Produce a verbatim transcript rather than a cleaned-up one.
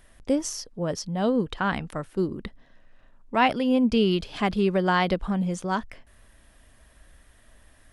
This was no time for food. Rightly indeed had he relied upon his luck.